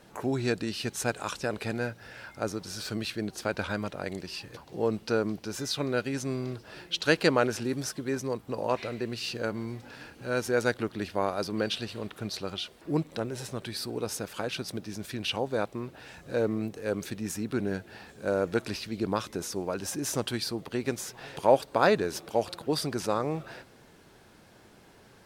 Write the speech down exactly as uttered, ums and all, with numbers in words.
Crew hier, die ich jetzt seit acht Jahren kenne. Also das ist für mich wie eine zweite Heimat eigentlich. Und ähm, das ist schon eine Riesenstrecke meines Lebens gewesen und ein Ort, an dem ich ähm, sehr, sehr glücklich war, also menschlich und künstlerisch. Und dann ist es natürlich so, dass der Freischütz mit diesen vielen Schauwerten ähm, ähm, für die Seebühne äh, wirklich wie gemacht ist. So, weil es ist natürlich so, Bregenz braucht beides, braucht großen Gesang,